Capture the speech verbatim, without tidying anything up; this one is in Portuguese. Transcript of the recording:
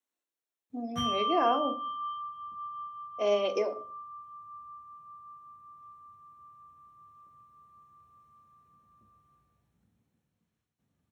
Hum, legal. É, eu